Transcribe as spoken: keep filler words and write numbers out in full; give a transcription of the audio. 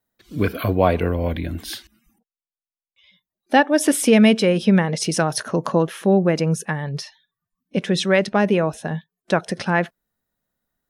with a wider audience. That was the C M A J Humanities article called For Weddings And. It was read by the author, Doctor Clive